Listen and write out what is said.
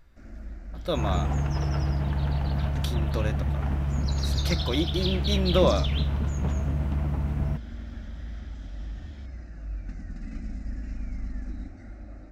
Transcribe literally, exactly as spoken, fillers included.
あとはまあ筋トレとか結構イン、インドア。